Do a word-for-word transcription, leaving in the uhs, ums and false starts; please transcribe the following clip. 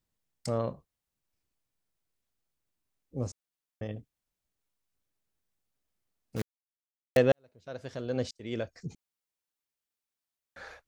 اه. بس يعني خلي بالك مش عارف ايه خلينا اشتري لك.